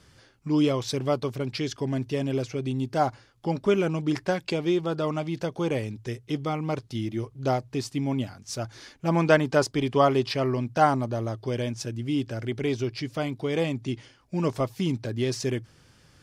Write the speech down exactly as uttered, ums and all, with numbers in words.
Lui, ha osservato Francesco, mantiene la sua dignità con quella nobiltà che aveva da una vita coerente e va al martirio da testimonianza. La mondanità spirituale ci allontana dalla coerenza di vita, il ripreso ci fa incoerenti, uno fa finta di essere